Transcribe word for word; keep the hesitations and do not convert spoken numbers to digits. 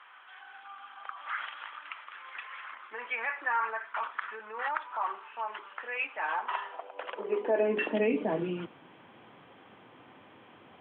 Je hebt namelijk op de noordkant van Kreta, die Kreta, die